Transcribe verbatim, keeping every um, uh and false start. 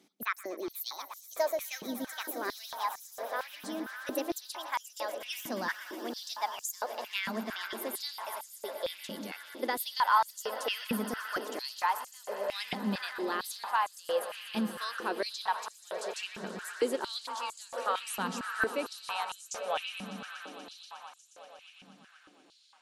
is absolutely insane. It's also so easy to get salon nails without you. The difference between how nails are used to look when you did them yourself and now with the Mani system is a complete game changer. The best thing about all of Zoom two is it's a quick dry. Dries in one minute, lasts for five days, and full coverage in up to one to two coats. Visit aldrinjuice.com slash perfect Mani twenty.